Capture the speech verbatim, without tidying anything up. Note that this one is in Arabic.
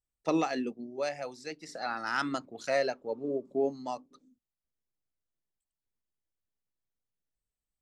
تطلع اللي جواها، وازاي تسأل عن عمك وخالك وابوك وامك.